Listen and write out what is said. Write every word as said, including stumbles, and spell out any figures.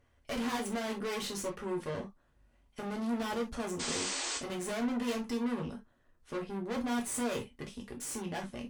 It has my gracious approval." And then he nodded pleasantly and examined the empty room, for he would not say that he could see nothing.